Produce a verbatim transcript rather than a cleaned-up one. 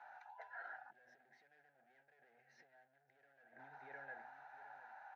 Las elecciones de noviembre de ese año dieron la victoria